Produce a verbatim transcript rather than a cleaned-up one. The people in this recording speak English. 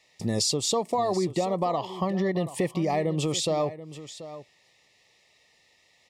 So, so far we've done about one hundred fifty items or so.